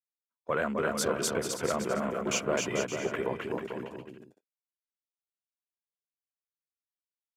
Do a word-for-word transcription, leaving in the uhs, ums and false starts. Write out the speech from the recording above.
Har ändå en så respekt för andra människors värdighet och privatliv.